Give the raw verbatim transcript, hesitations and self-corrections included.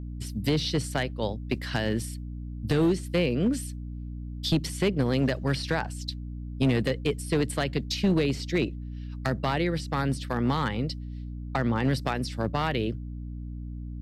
this vicious cycle because those things keep signaling that we're stressed. You know, that it, so it's like a two-way street. Our body responds to our mind. Our mind responds to our body.